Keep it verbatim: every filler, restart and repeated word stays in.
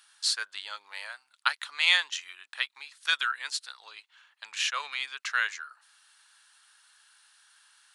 said the young man, "I command you to take me thither instantly, and show me the treasure."